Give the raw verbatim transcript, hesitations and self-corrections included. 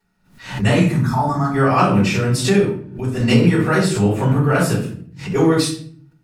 Now you can call them on your auto insurance too with the Name Your Price tool from Progressive. It works